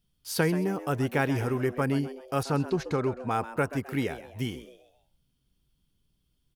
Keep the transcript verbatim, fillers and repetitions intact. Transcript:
सैन्य अधिकारीहरूले पनि असन्तुष्ट रूपमा प्रतिक्रिया दिए।